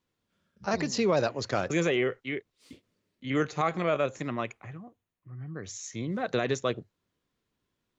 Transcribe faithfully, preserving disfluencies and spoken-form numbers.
I could see why that was cut. I was gonna say you you you were talking about that scene. I'm like, I don't remember seeing that. Did I just like